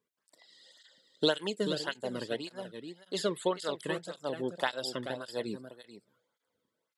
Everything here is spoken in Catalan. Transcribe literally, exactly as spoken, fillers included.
L'ermita de Santa Margarida és al fons del cràter del volcà de Santa Margarida.